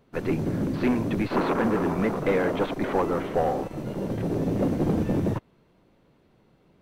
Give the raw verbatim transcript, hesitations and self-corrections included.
seeming to be suspended in mid-air just before their fall.